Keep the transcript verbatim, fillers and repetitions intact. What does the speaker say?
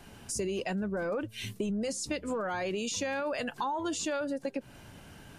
City and the Road, the Misfit Variety Show, and all the shows that they could